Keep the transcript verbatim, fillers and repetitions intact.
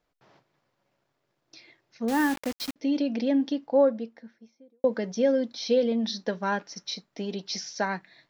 Влад, четыре гренки кобиков и Серега делают челлендж двадцать четыре часа.